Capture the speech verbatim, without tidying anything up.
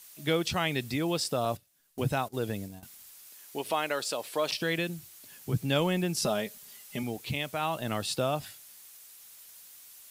go trying to deal with stuff without living in that. We'll find ourselves frustrated with no end in sight, and we'll camp out in our stuff